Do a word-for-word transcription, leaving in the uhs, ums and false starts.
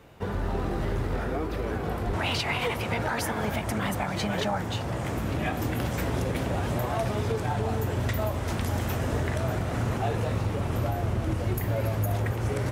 Raise your hand if you've been personally victimized by Regina George.